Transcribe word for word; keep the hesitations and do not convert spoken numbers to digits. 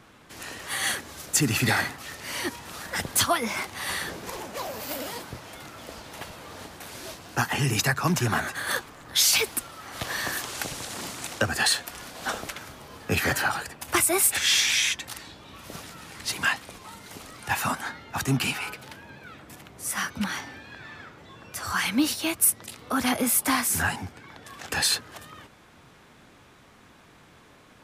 Zieh dich wieder an. Toll. Beeil dich, da kommt jemand. Shit. Aber das... Ich werde verrückt. Was ist? Psst. Sieh mal. Da vorne, auf dem Gehweg. Sag mal, träume ich jetzt? Oder ist das... Nein, das...